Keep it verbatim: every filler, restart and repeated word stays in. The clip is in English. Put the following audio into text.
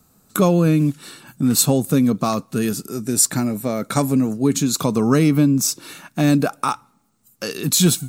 going, and this whole thing about this this kind of uh, coven of witches called the Ravens, and I, it's just